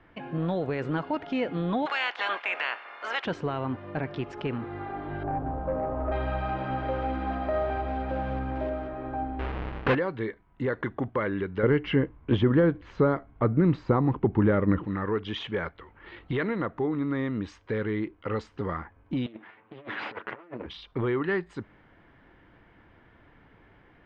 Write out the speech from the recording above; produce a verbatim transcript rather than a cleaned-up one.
Новые знаходки «Новая Атлантида» с Вячеславом Ракицким. Каляды, як і купалле, дарэчы, з'яўляюцца адным з самых папулярных у народзе святаў. Яны напоўненыя містэрыяй раства, і іх сакральнасць выяўляецца